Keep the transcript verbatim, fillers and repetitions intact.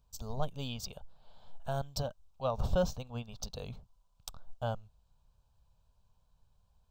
slightly easier. And, uh, well, the first thing we need to do, um,